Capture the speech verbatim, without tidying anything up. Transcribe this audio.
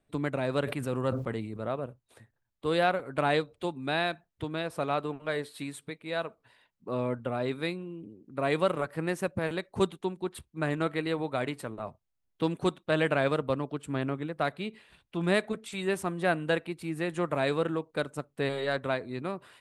तुम्हें ड्राइवर की जरूरत पड़ेगी, बराबर। तो यार ड्राइव तो मैं तुम्हें सलाह दूंगा इस चीज पे कि यार ड्राइविंग ड्राइवर रखने से पहले खुद तुम कुछ महीनों के लिए वो गाड़ी चलाओ। तुम खुद पहले ड्राइवर बनो कुछ महीनों के लिए, ताकि तुम्हें कुछ चीजें समझे, अंदर की चीजें जो ड्राइवर लोग कर सकते हैं, या ड्राइव यू नो